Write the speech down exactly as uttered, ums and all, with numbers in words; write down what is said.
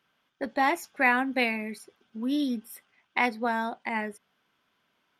The best ground bears weeds as well as